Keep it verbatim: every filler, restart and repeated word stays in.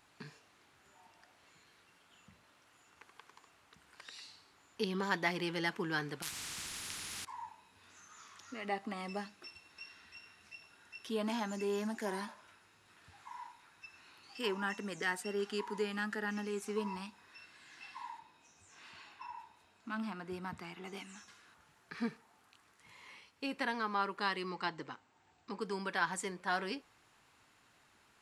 එහෙම හදාහිරේ වෙලා පුළුවන්ද බං? වැඩක් නෑ බං. කියන හැමදේම කරා. ඒ වුණාට මෙදාසරේ කියපු දේ නම් කරන්න ලේසි වෙන්නේ නෑ. මං හැමදේම අතහැරලා දැම්මා. ඒ තරම් අමාරු කාර්යය මොකද්ද බං? මොකද උඹට අහසෙන් තරුයි